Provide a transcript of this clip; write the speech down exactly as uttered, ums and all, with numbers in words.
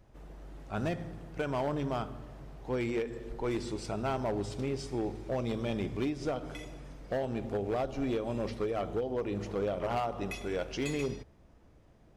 a ne prema onima koji, je, koji su sa nama u smislu on je meni blizak, on mi povlađuje ono što ja govorim, što ja radim, što ja činim.